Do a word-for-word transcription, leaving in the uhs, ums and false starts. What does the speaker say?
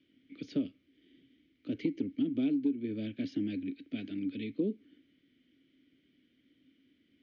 छ। कथित रूपमा बाल दुर्व्यवहारका सामग्री उत्पादन गरेको